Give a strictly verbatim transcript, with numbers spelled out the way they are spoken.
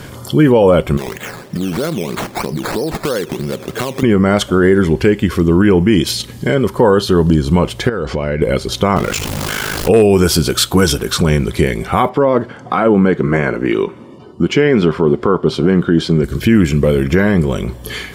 Leave all that to me. The resemblance shall be so striking that the company of masqueraders will take you for the real beasts, and of course there will be as much terrified as astonished. Oh, this is exquisite, exclaimed the king. Hop-Frog, I will make a man of you. The chains are for the purpose of increasing the confusion by their jangling.